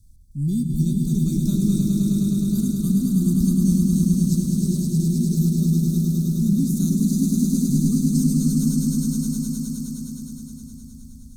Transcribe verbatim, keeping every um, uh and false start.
मी भयंकर वैतागलो